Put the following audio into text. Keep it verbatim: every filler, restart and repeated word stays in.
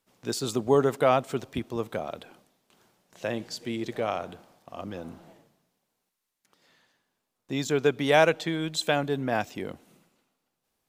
This is the word of God for the people of God. Thanks be to God. Amen. These are the Beatitudes found in Matthew.